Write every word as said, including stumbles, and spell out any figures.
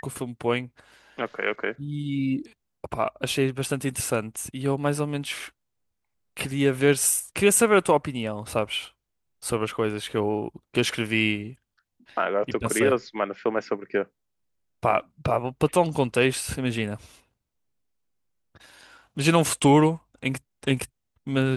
que o filme põe. Ok, ok. E opá, achei bastante interessante. E eu mais ou menos queria ver se. Queria saber a tua opinião, sabes? Sobre as coisas que eu, que eu escrevi Ah, agora e estou pensei. curioso, mano. O filme é sobre o quê? Pá, pá, vou- para dar um contexto, imagina. Imagina um futuro em que, em que,